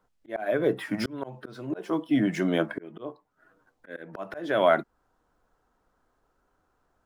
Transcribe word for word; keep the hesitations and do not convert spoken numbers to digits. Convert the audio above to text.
Ya evet, hücum noktasında çok iyi hücum yapıyordu. Eee, Bataja vardı.